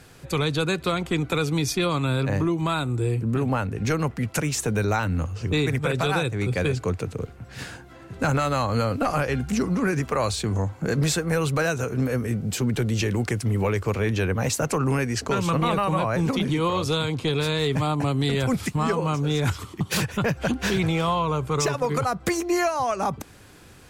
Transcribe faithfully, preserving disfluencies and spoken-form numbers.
Tu l'hai già detto anche in trasmissione, il eh, Blue Monday. Il Blue Monday, il giorno più triste dell'anno. Sì, quindi preparatevi, detto, cari sì. ascoltatori. No, no, no, no, no, è il lunedì prossimo. Mi, mi ero sbagliato. Subito D J Luket mi vuole correggere, ma è stato il lunedì scorso. Mamma mia, no, no, no, è puntigliosa anche lei, mamma mia. Mamma mia. Sì. Pignola, però. Siamo con la pignola.